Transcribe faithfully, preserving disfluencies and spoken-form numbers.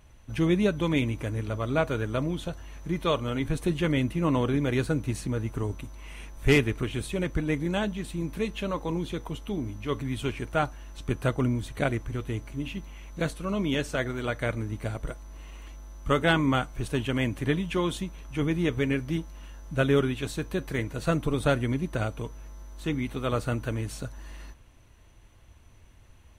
Giovedì a domenica, nella Vallata della Musa, ritornano i festeggiamenti in onore di Maria Santissima di Crochi. Fede, processione e pellegrinaggi si intrecciano con usi e costumi, giochi di società, spettacoli musicali e pirotecnici, gastronomia e sagra della carne di capra. Programma festeggiamenti religiosi, giovedì e venerdì dalle ore diciassette e trenta, Santo Rosario meditato, seguito dalla Santa Messa.